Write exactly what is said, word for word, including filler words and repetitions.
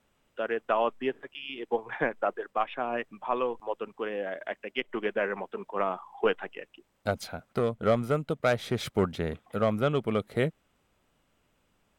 ইফতারের দাওয়াত দিয়ে থাকি এবং তাদের বাসায় ভালো মতন করে একটা গেট টুগেদারের মতন করা হয়ে থাকে আর কি। আচ্ছা, তো রমজান তো প্রায় শেষ পর্যায়ে, রমজান উপলক্ষে